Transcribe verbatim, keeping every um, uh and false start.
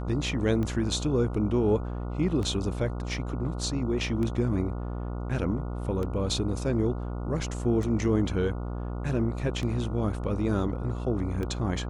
Then she ran through the still-open door, heedless of the fact that she could not see where she was going. Adam, followed by Sir Nathaniel, rushed forward and joined her, Adam catching his wife by the arm and holding her tight.